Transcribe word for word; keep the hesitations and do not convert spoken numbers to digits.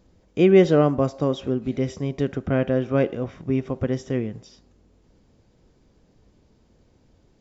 Areas around bus stops will be designated to prioritise right of way for pedestrians